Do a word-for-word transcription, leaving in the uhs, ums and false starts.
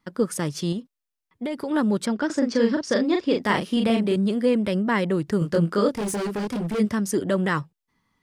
cá cược giải trí. Đây cũng là một trong các sân chơi hấp dẫn nhất hiện tại khi đem đến những game đánh bài đổi thưởng tầm cỡ thế giới với thành viên tham dự đông đảo.